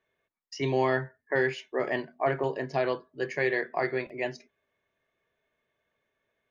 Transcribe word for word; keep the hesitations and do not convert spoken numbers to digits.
Seymour Hersh wrote an article entitled "The Traitor: Arguing Against